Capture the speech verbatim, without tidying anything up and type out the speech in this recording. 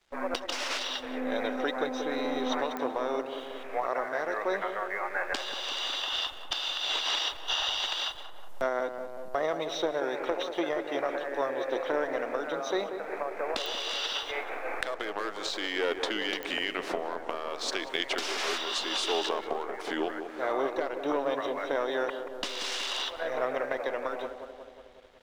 And the frequency is supposed to load automatically. Uh, Miami Center, Eclipse two Yankee Uniform is declaring an emergency. Copy emergency, uh, two Yankee Uniform, uh, state nature of emergency, souls on board and fuel. Uh, we've got a dual engine failure, and I'm going to make an emergency.